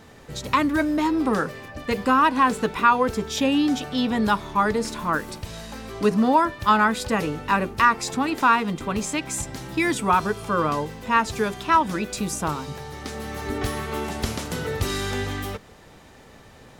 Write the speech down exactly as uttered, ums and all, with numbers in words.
And remember that God has the power to change even the hardest heart. With more on our study out of Acts twenty-five and twenty-six, here's Robert Furrow, pastor of Calvary, Tucson.